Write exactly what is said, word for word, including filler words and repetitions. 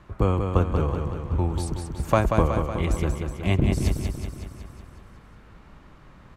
Purple, whose fiber is an anise.